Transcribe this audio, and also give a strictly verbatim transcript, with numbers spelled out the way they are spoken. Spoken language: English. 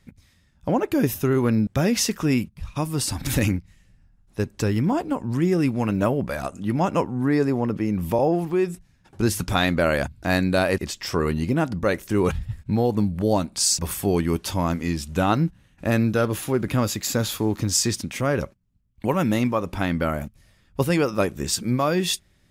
I want to go through and basically cover something that uh, you might not really want to know about. You might not really want to be involved with, but it's the pain barrier. And uh, it, it's true, and you're going to have to break through it more than once before your time is done and uh, before you become a successful, consistent trader. What do I mean by the pain barrier? Well, think about it like this. Most